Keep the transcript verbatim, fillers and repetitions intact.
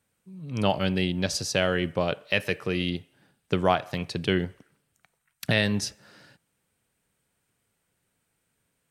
not only necessary, but ethically the right thing to do. And